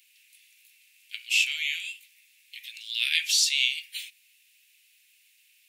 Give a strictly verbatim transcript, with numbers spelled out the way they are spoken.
I will show you. You can live see